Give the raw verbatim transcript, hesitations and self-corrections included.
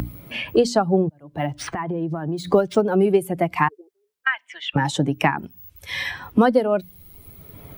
és a Hungaroperett sztárjaival Miskolcon a Művészetek Házában március másodikán. Magyarország